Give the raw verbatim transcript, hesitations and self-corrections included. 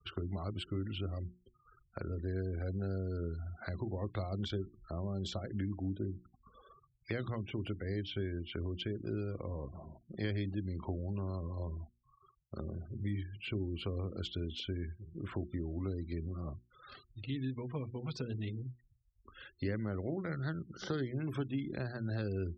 sgu ikke meget beskyttelse ham. Altså det, han, øh, han kunne godt klare den selv. Han var en sej lille gut. Jeg kom tog tilbage til, til hotellet, og jeg hentede min kone, og øh, vi tog så afsted til Fugiola igen. Og jeg kan vide, hvorfor, hvorfor stod han inde? Jamen, Roland, han stod inde, fordi at han havde